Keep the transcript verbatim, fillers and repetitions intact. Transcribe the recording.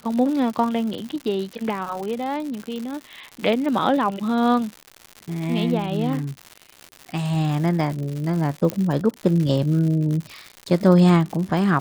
con muốn con đang nghĩ cái gì trong đầu vậy đó, nhiều khi nó để nó mở lòng hơn. À, nghĩ vậy á. À nên là nên là tôi cũng phải rút kinh nghiệm cho tôi ha, cũng phải học